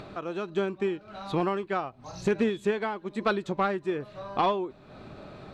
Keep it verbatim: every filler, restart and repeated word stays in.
रजत जयंती स्मरणिका से से गाँ कुचिपाली छपा है।